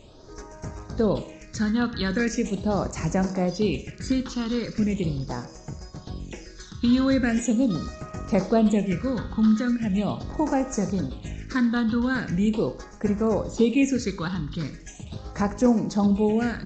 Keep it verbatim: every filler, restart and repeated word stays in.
또 저녁 여덟 시부터 자정까지 세 차례 보내드립니다. 비오의 방송은 객관적이고 공정하며 포괄적인 한반도와 미국 그리고 세계 소식과 함께 각종 정보와